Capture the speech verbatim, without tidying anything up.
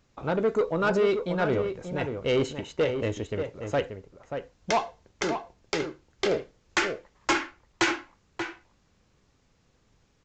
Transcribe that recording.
なるべく同じになるようにですね、意識して練習してみてください。ワン、ツー、フォー。